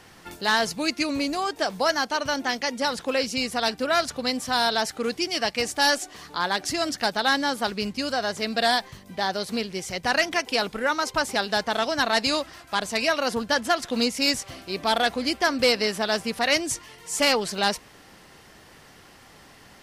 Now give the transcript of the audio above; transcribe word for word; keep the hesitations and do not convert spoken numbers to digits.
Les vuit i un minut, bona tarda. Han tancat ja els col·legis electorals. Comença l'escrutini d'aquestes eleccions catalanes del vint-i-u de desembre de dos mil disset. Arrenca aquí el programa especial de Tarragona Ràdio per seguir els resultats dels comicis i per recollir també des de les diferents seus les